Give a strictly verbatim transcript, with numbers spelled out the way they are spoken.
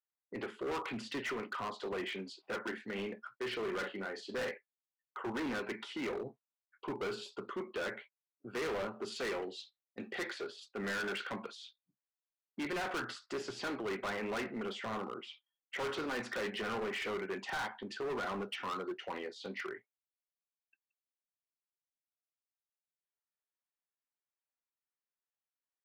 into four constituent constellations that remain officially recognized today: Carina, the keel; Puppis, the poop deck; Vela, the sails; and Pyxis, the mariner's compass. Even after its disassembly by Enlightenment astronomers, charts of the night sky generally showed it intact until around the turn of the twentieth century.